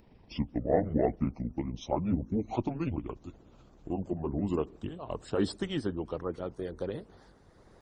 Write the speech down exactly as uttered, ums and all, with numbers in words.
फिर तमाम मौके के ऊपर इंसानी हुकूक खत्म नहीं हो जाते, उनको महफूज रख के आप शाइस्तगी से जो करना चाहते हैं करें।